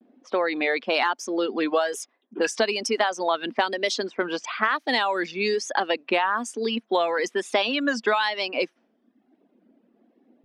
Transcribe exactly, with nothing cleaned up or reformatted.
story, Mary Kay, absolutely was. The study in two thousand eleven found emissions from just half an hour's use of a gas leaf blower is the same as driving a